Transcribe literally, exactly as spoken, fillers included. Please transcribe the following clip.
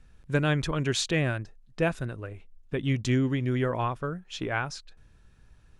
"Then I'm to understand, definitely, that you do renew your offer?" she asked.